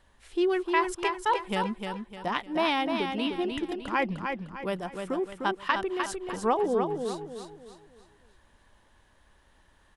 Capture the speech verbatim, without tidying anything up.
If he would ask it of him, him, that man would lead him to the garden, where the fruit of happiness grows.